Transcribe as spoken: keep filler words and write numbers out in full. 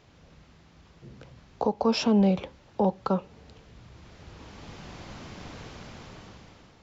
коко шанель окко